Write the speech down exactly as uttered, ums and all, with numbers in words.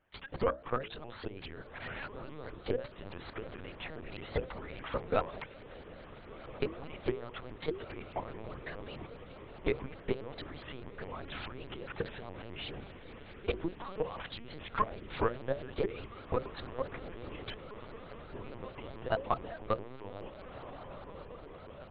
Your personal Savior, when you are destined to spend an eternity separated from God. If we fail to anticipate our Lord coming, if we fail to receive God's free gift of salvation, if we put off Jesus Christ for another day when it's more convenient, we will end up on that lonely